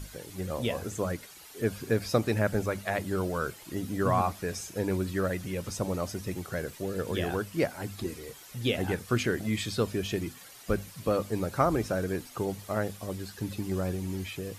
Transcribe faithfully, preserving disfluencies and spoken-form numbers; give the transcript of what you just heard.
thing. You know, yeah. It's like if if something happens like at your work, your mm-hmm. office, and it was your idea, but someone else is taking credit for it, or yeah. your work. Yeah, I get it. Yeah, I get it for sure. You should still feel shitty. But but in the comedy side of it, it's cool. All right, I'll just continue writing new shit.